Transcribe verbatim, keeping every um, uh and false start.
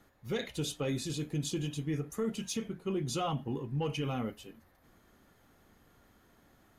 Vector spaces are considered to be the prototypical example of modularity.